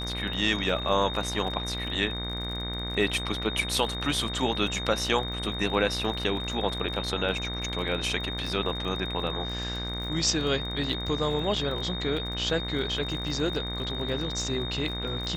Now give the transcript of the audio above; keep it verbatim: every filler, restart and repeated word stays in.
particulier où il y a un patient en particulier. Et tu te poses pas, tu te centres plus autour de, du patient plutôt que des relations qu'il y a autour entre les personnages. Du coup, tu peux regarder chaque épisode un peu indépendamment. Oui, c'est vrai. Mais pendant un moment, j'avais l'impression que chaque, chaque épisode, quand on regardait, on se disait ok, euh, qui